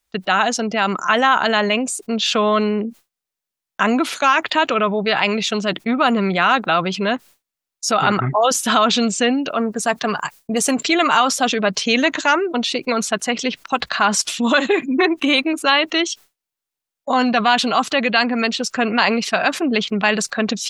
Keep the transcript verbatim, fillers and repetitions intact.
da ist und der am aller, allerlängsten schon angefragt hat oder wo wir eigentlich schon seit über einem Jahr, glaube ich, ne, so mhm. am Austauschen sind und gesagt haben, wir sind viel im Austausch über Telegram und schicken uns tatsächlich Podcast-Folgen gegenseitig. Und da war schon oft der Gedanke, Mensch, das könnten wir eigentlich veröffentlichen, weil das könnte